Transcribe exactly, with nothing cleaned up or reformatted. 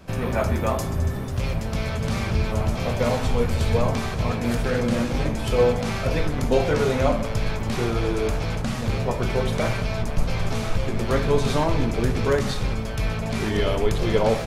Feel happy about our balance weights as well, aren't interfering with anything. So I think we can bolt everything up to you know, the proper torque spec. Get the brake hoses on and bleed the brakes. We uh, wait till we get all